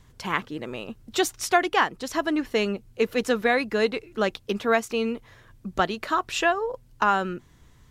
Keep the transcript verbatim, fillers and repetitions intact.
tacky to me. Just start again. Just have a new thing. If it's a very good, like, interesting buddy cop show, um,